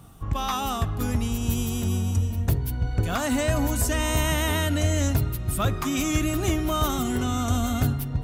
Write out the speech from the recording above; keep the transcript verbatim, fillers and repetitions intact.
पापनी कहे हुसैन फकीर निमाना